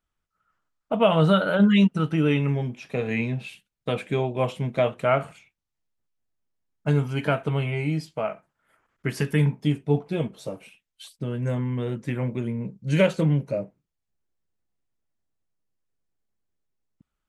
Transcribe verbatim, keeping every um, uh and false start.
Ah, pá, mas a- ando entretido aí no mundo dos carrinhos. Sabes que eu gosto um bocado de carros. Ando dedicado também a isso, pá. Por isso é que tenho tido pouco tempo, sabes? Isto ainda me tira um bocadinho. Desgasta-me um bocado.